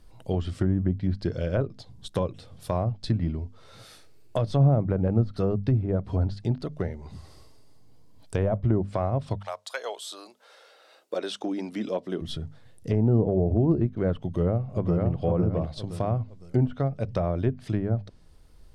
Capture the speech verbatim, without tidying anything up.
og selvfølgelig vigtigst af alt, stolt far til Lilo. Og så har han blandt andet skrevet det her på hans Instagram. Da jeg blev far for knap tre år siden, var det sgu en vild oplevelse. Anede overhovedet ikke, hvad jeg skulle gøre, og hvad min rolle var som far. Ønsker, at der er lidt flere